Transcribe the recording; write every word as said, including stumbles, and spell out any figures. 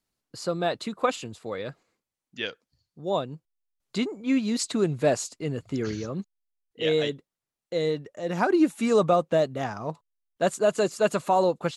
So, Matt, two questions for you. Yep. One, didn't you used to invest in Ethereum? yeah, and, I... and and how do you feel about that now? That's that's that's, that's a follow-up question